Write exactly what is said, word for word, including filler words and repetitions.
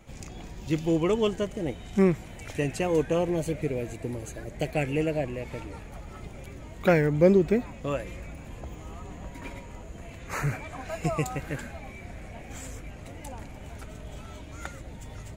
जे बोबडं बोलतात का नाही त्यांच्या ओटावर असं फिरवायचं ते मासा. आता काढलेलं काढल्या काढल्या काय बंद होते. होय